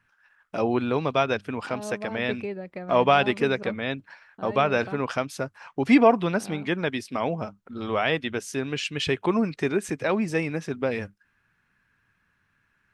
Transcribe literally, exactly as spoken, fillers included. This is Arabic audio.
او اللي هم بعد ألفين وخمسة اه بعد كمان، كده او كمان، بعد اه كده بالظبط. كمان، او بعد ايوه صح. ألفين وخمسة. وفي برضه ناس من اه جيلنا بيسمعوها عادي، بس مش مش هيكونوا انترست قوي زي الناس الباقيه.